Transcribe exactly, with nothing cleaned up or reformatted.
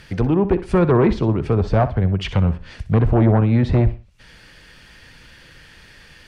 A little bit further east, a little bit further south, depending on which kind of metaphor you want to use here.